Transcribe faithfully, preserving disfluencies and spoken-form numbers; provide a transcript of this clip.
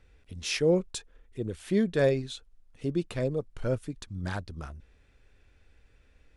In short, in a few days he became a perfect madman.